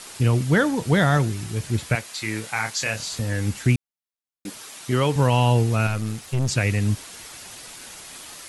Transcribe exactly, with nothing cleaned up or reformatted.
you know, where where are we with respect to access and treatment? Your overall um, insight in